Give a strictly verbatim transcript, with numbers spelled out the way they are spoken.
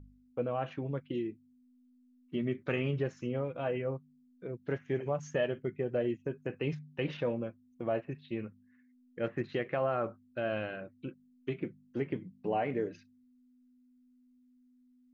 Quando eu acho uma que, que me prende, assim, eu- aí eu, eu prefiro uma série, porque daí você tem, tem chão, né? Você vai assistindo. Eu assisti aquela é, Peaky Peaky Blinders.